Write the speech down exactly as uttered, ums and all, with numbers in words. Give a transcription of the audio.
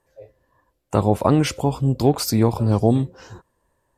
Darauf angesprochen, druckste Jochen herum.